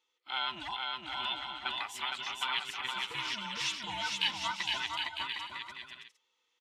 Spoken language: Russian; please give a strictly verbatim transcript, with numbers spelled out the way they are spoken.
Сразу же